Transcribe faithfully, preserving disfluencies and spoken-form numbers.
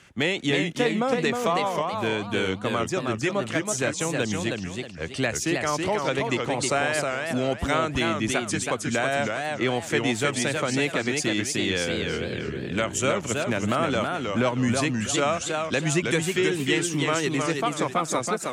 Mais il y a Mais eu tellement, tellement d'efforts, d'efforts de, de, de, comment de, dire, de, de démocratisation de la musique, de la musique euh, classique, classique, entre autres avec des concerts où on prend des, des, des artistes populaires, populaires et on fait et des œuvres symphoniques avec ces, ces, euh, leurs œuvres, finalement, leur, leur musique, tout ça. La musique de film, bien souvent, il y a des efforts qui sont faits en ce sens-là.